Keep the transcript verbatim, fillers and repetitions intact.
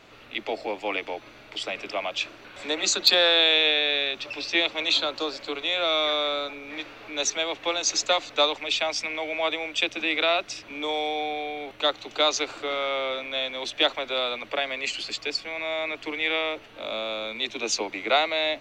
и по-хубав волейбол последните два матча. Не мисля, че, че постигнахме нищо на този турнир. Не сме в пълен състав. Дадохме шанс на много млади момчета да играят, но, както казах, не, не успяхме да, да направим нищо съществено на, на турнира, нито да се обиграеме.